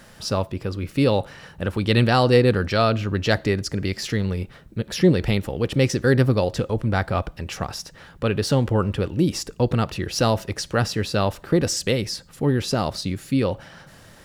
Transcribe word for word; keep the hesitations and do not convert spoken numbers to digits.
ourselves because we feel that if we get invalidated or judged or rejected, it's going to be extremely, extremely painful, which makes it very difficult to open back up and trust. But it is so important to at least open up to yourself, express yourself, create a space for yourself so you feel